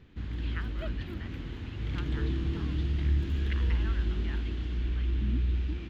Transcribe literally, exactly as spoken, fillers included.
camera that's meant to be cut out. I don't know. Yeah.